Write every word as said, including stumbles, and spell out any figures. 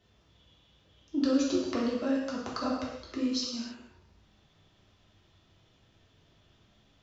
дождик поливай кап кап песня